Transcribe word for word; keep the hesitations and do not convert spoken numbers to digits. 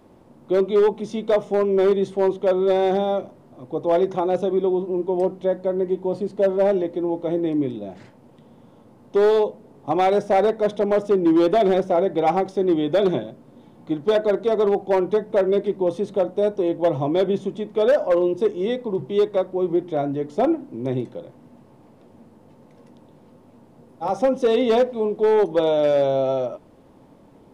क्योंकि वो किसी का फ़ोन नहीं रिस्पॉन्स कर रहे हैं। कोतवाली थाना से भी लोग उनको बहुत ट्रैक करने की कोशिश कर रहे हैं, लेकिन वो कहीं नहीं मिल रहे हैं। तो हमारे सारे कस्टमर से निवेदन है, सारे ग्राहक से निवेदन है, कृपया करके अगर वो कांटेक्ट करने की कोशिश करते हैं तो एक बार हमें भी सूचित करें और उनसे एक रुपये का कोई भी ट्रांजैक्शन नहीं करें। शासन से यही है कि उनको